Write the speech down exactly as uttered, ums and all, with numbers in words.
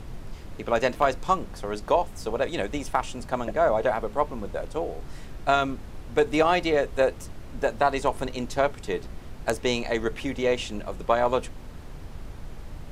People identify as punks or as goths or whatever. You know, these fashions come and go. I don't have a problem with that at all. Um, but the idea that, that that is often interpreted as being a repudiation of the biological